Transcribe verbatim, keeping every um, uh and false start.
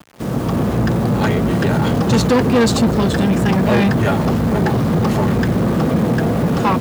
I, yeah. Just don't get us too close to anything, okay? Oh, yeah.